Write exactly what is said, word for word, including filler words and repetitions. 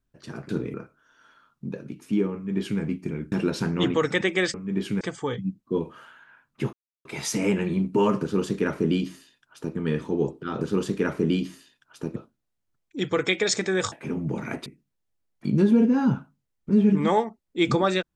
chat de, de adicción, eres un adicto a charlas anónimas. ¿Y por qué te crees eres un que fue? Adicto, yo qué sé, no me importa, solo sé que era feliz hasta que me dejó botado, solo sé que era feliz hasta que... ¿Y por qué crees que te dejó? Que era un borracho. Y no es verdad, no es verdad. No, ¿y cómo has llegado?